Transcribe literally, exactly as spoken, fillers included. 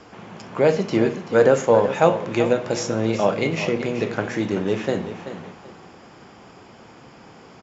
Gratitude, whether for help given personally or in shaping the country they live in.